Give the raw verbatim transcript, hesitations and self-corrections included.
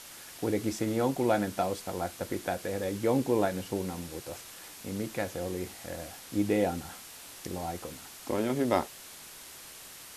kuitenkin siinä jonkunlainen taustalla, että pitää tehdä jonkunlainen suunnanmuutos, niin mikä se oli ideana silloin aikoinaan? Toi on hyvä,